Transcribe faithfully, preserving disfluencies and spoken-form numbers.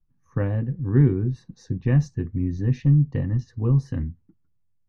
Fred Roos suggested musician Dennis Wilson.